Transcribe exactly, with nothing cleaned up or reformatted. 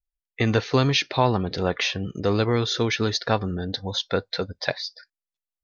In the Flemish Parliament election, the Liberal Socialist government was put to the test.